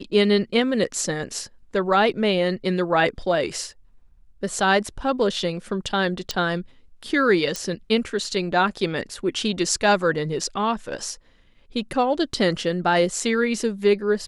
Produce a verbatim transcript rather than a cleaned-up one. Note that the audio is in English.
In an eminent sense, the right man in the right place. Besides publishing from time to time curious and interesting documents which he discovered in his office, he called attention by a series of vigorous